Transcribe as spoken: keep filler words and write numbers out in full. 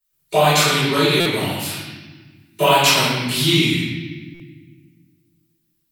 By Train Radiograph. By Train View.